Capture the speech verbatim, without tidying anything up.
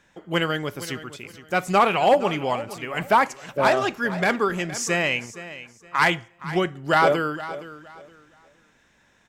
win a ring with a super team. That's not at all what he wanted to do. In fact, I like remember him saying, I would rather